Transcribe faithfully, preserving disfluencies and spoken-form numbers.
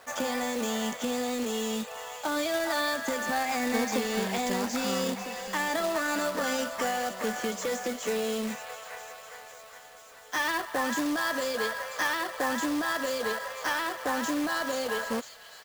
Killing me, killing me. All your love takes my energy, energy. I don't wanna wake up if you're just a dream. I want you, my baby. I want you, my baby. I want you, my baby.